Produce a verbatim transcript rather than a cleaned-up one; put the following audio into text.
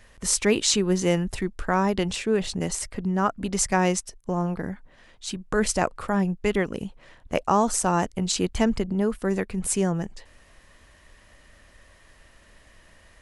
The strait she was in through pride and shrewishness could not be disguised longer. She burst out crying bitterly. They all saw it, and she attempted no further concealment.